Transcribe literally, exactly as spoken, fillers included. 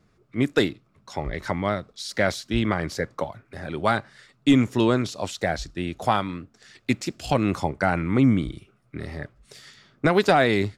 มิติของไอ้คำว่า scarcity mindset ก่อนนะฮะหรือว่า influence of scarcity ความอิทธิพลของการไม่มีนะฮะนักวิจัย